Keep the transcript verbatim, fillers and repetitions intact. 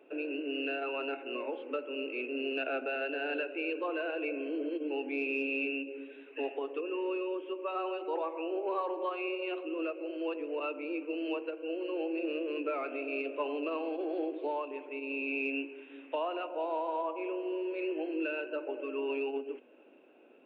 منا ونحن عصبة إن أبانا لفي ضلال مبين اقتلوا يوسف أو اطرحوه أرضا يخل لكم وجه أبيكم وتكونوا من بعده قوما صالحين قال قائل منهم لا تقتلوا يوسف